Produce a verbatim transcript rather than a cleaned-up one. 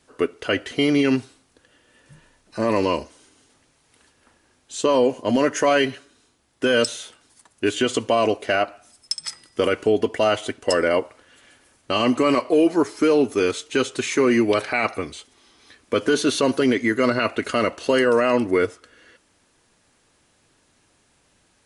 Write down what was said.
but titanium, I don't know. So I'm going to try this. It's just a bottle cap that I pulled the plastic part out. Now I'm going to overfill this just to show you what happens. But this is something that you're going to have to kind of play around with.